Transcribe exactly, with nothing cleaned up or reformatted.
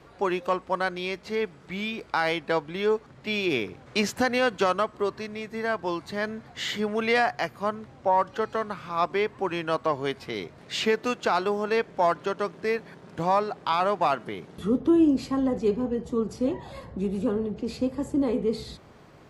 পরিকল্পনা নিয়েছে বিআইডব্লিউটিএ। স্থানীয় জনপ্রতিনিধিরা বলছেন, শিমুলিয়া এখন পর্যটন হাবে পরিণত হয়েছে। সেতু চালু হলে পর্যটকদের ঢল আরো বাড়বে। দ্রুতই ইনশাল্লাহ যেভাবে চলছে, যদি জননেত্রী শেখ হাসিনা এই দেশ